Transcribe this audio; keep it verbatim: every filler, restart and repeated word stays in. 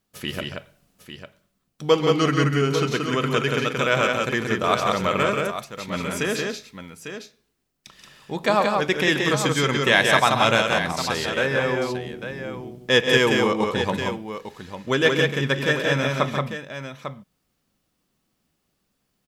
فيها فيها فيها قبل ما نرقد نشدك الورقة ديك نقراها تقريبا عشر مرات ما ننساش ما ننساش وكاو هذيك هي البروسيدور نتاعي سبع مرات عند السيارة واتاو وكلهم ولكن إذا كان أنا نحب